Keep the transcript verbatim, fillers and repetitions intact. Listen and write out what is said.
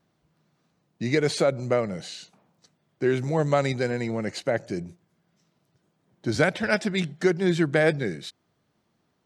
You get a sudden bonus. There's more money than anyone expected. Does that turn out to be good news or bad news?